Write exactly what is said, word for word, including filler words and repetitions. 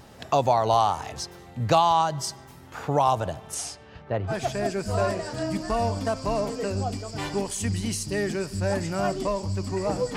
of our lives. God's providence. That he... Je fais du porte à porte, pour subsister je fais n'importe quoi.